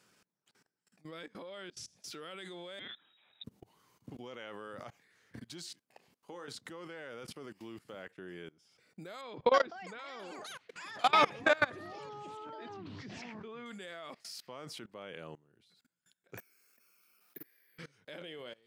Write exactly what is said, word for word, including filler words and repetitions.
My horse, it's running away. Whatever. I, just, horse, go there. That's where the glue factory is. No, horse, no. Oh, it's, it's glue now. Sponsored by Elmer's. Anyway.